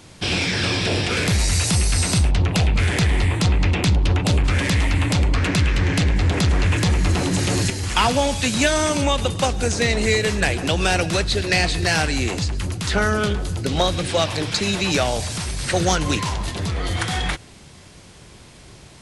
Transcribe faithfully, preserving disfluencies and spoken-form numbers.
I want the young motherfuckers in here tonight, no matter what your nationality is. Turn the motherfucking T V off for one week.